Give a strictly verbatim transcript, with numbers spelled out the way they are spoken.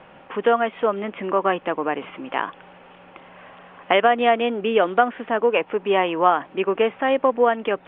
부정할 수 없는 증거가 있다고 말했습니다. 알바니아는 미 연방수사국 에프비아이와 미국의 사이버 보안 기업